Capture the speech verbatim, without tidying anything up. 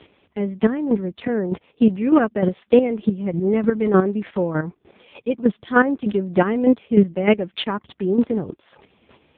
As Diamond returned, he drew up at a stand he had never been on before. It was time to give Diamond his bag of chopped beans and oats.